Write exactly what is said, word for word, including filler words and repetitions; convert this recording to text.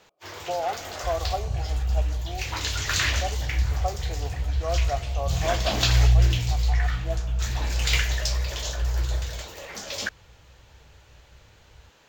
واقعا که کارهای مهمتری بود در چیزهایی که رخ میداد رفتارها و الگوهای کم اهمیتی بود.